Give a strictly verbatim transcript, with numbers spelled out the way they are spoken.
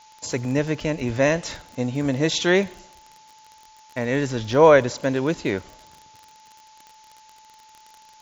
significant event in human history, and it is a joy to spend it with you.